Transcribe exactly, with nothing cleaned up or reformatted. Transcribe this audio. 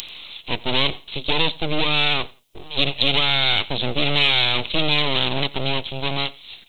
a poder siquiera este día ir, ir a consentirme a un cine o a una comida chingona